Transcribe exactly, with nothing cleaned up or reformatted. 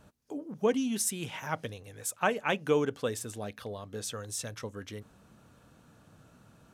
What do you see happening in this? I, I go to places like Columbus or in Central Virginia.